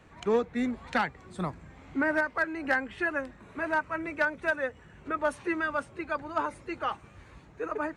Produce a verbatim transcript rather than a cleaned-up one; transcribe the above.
दो तीन स्टार्ट। सुनाओ। मैं रैपर नहीं गैंगस्टर है, मैं रैपर नहीं गैंगस्टर है, मैं बस्ती में बस्ती का बुरा हस्ती का। तेरा भाई